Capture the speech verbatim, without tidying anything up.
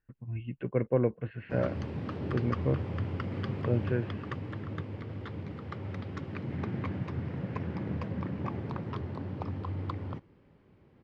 y tu cuerpo lo procesa pues mejor. Entonces,